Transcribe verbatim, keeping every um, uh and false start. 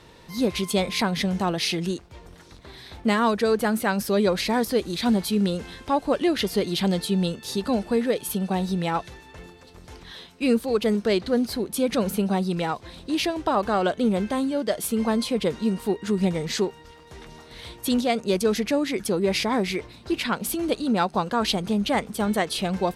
一夜之间上升到了十例。南澳洲将向所有十二岁以上的居民，包括六十岁以上的居民，提供辉瑞新冠疫苗。孕妇正被敦促接种新冠疫苗，医生报告了令人担忧的新冠确诊孕妇入院人数。今天，也就是周日九月十二日，一场新的疫苗广告闪电战将在全国